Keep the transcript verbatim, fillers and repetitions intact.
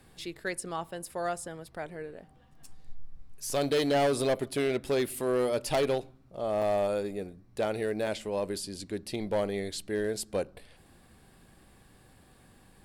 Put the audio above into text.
She creates some offense for us, and was proud of her today. Sunday now is an opportunity to play for a title. Uh, you know, down here in Nashville, obviously, is a good team bonding experience, but